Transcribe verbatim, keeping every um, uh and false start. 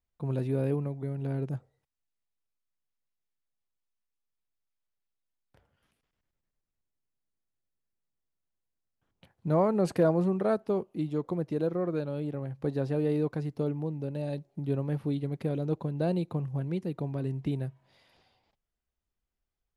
como la ciudad de uno, weón, la verdad. No, nos quedamos un rato y yo cometí el error de no irme, pues ya se había ido casi todo el mundo, nea. Yo no me fui, yo me quedé hablando con Dani, con Juanmita y con Valentina.